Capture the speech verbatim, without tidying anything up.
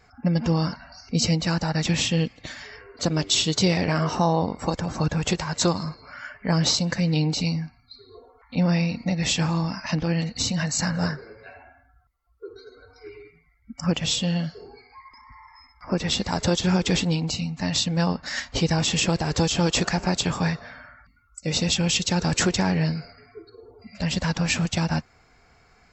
那么多。以前教导的就是怎么持戒，然后佛陀佛陀去打坐，让心可以宁静。因为那个时候很多人心很散乱，或者是或者是打坐之后就是宁静，但是没有提到是说打坐之后去开发智慧。有些时候是教导出家人，但是大多数教导